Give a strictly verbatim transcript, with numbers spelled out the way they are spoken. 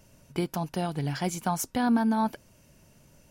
détenteur de la résidence permanente